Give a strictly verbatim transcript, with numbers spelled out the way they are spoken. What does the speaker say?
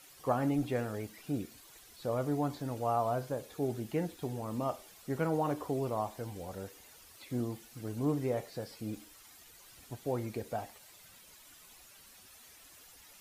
grinding generates heat. So every once in a while, as that tool begins to warm up, you're going to want to cool it off in water to remove the excess heat before you get back